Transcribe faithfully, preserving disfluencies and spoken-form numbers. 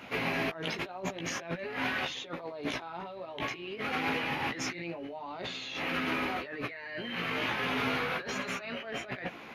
Our two thousand seven Chevrolet Tahoe L T is getting a wash yet again. This is the same place like I